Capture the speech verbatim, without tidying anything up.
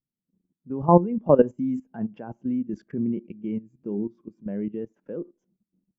Do housing policies unjustly discriminate against those whose marriages failed?